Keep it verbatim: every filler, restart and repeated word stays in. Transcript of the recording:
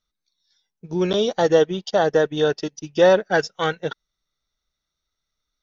گونه‌ای ادبی که ادبیات دیگر از آن